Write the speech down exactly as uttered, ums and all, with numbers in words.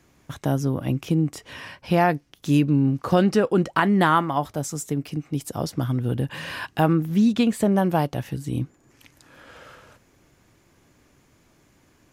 da so ein Kind hergeben konnte und annahm auch, dass es dem Kind nichts ausmachen würde. Ähm, wie ging es denn dann weiter für Sie?